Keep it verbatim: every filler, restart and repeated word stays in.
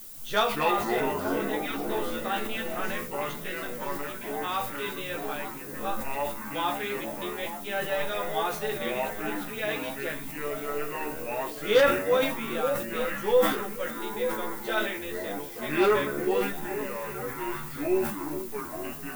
जब हिंदुस्तानी थाने police station पर आपके नियर पाएंगे वहाँ पे इंटीमेट किया जाएगा, वहाँ से लेडीज पुलिस भी आएगी, चेक किया जाएगा। फिर कोई भी आदमी जो प्रॉपर्टी के कब्जा लेने से रोकेगा,